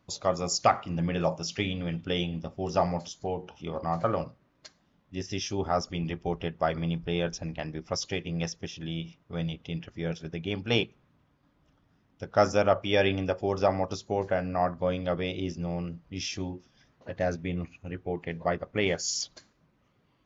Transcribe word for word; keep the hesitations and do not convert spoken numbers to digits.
cursor stuck in the middle of the screen when playing the Forza Motorsport, you are not alone. This issue has been reported by many players and can be frustrating, especially when it interferes with the gameplay. The cursor appearing in the Forza Motorsport and not going away is a known issue that has been reported by the players.